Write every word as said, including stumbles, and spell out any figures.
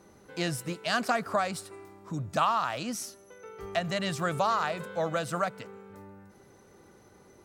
is the Antichrist who dies and then is revived or resurrected.